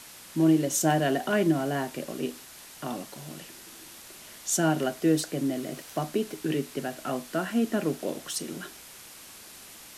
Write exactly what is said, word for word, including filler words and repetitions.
Monille sairaille ainoa lääke oli alkoholi. Saarella työskennelleet papit yrittivät auttaa heitä rukouksilla.